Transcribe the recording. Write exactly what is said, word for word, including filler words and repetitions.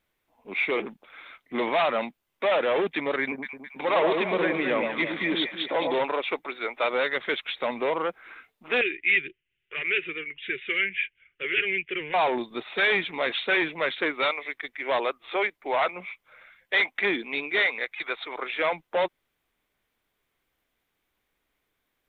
o senhor levaram para a última, para a última reunião e fiz questão de honra, o senhor Presidente da Adega fez questão de honra de ir para a mesa das negociações, haver um intervalo de seis, mais seis, mais seis anos, o que equivale a dezoito anos, em que ninguém aqui da sub-região pode